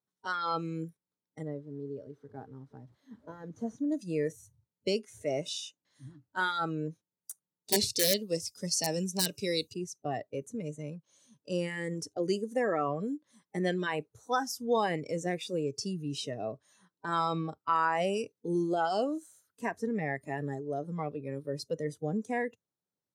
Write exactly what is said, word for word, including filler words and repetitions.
Um, and I've immediately forgotten all five. Um, Testament of Youth, Big Fish, mm-hmm. um, Gifted with Chris Evans, not a period piece, but it's amazing, and A League of Their Own. And then my plus one is actually a T V show. Um, I love Captain America and I love the Marvel Universe, but there's one character